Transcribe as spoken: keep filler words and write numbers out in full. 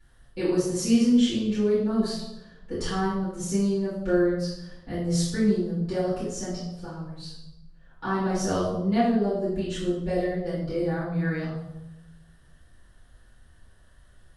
It was the season she enjoyed most, the time of the singing of birds and the springing of delicate scented flowers. I myself never loved the beech wood better than did our Muriel.